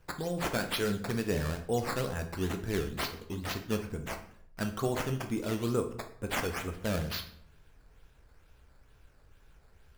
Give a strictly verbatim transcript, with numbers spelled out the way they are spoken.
Small stature and timid air also add to his appearance of insignificance and cause him to be overlooked at social affairs.